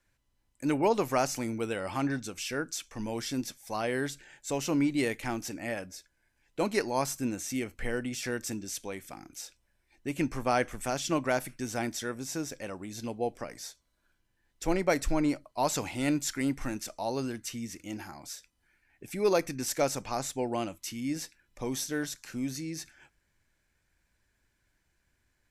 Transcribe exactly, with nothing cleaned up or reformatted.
In the world of wrestling, where there are hundreds of shirts, promotions, flyers, social media accounts, and ads, don't get lost in the sea of parody shirts and display fonts. They can provide professional graphic design services at a reasonable price. twenty by twenty also hand screen prints all of their tees in-house. If you would like to discuss a possible run of tees, posters, koozies,